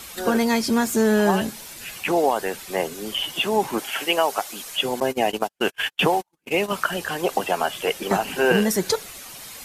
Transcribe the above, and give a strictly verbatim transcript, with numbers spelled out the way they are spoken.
ろしくお願いします。はい、今日はですね、西調布釣ヶ丘一丁目にあります調布平和会館にお邪魔しています。ごめんなさい、ちょっと